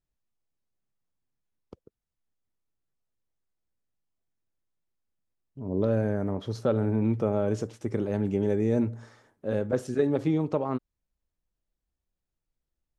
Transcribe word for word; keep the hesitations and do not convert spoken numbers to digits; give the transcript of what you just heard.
والله انا مبسوط فعلا ان انت لسه بتفتكر الايام الجميله دي. آه، بس زي ما في يوم طبعا.